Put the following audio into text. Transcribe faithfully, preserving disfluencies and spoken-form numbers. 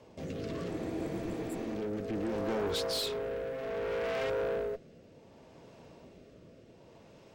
There would be real ghosts.